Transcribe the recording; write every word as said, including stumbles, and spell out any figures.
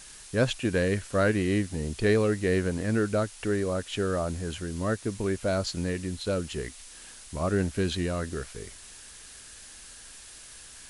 Yesterday, Friday evening, Taylor gave an introductory lecture on his remarkably fascinating subject, modern physiography.